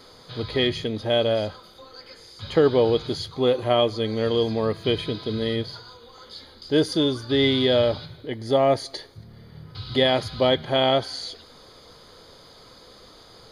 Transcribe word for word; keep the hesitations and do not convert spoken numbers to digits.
applications had a turbo with the split housing. They're a little more efficient than these. This is the uh, exhaust gas bypass